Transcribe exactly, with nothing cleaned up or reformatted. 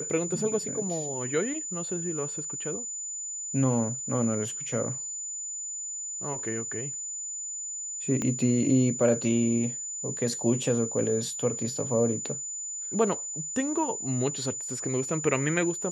preguntas algo así Diferentes. como Yoyi, no sé si lo has escuchado. No, no, no lo he escuchado. Ah, ok, ok. Sí, y, ti- y para ti, ¿o qué escuchas o cuál es tu artista favorito? Bueno, tengo muchos artistas que me gustan, pero a mí me gusta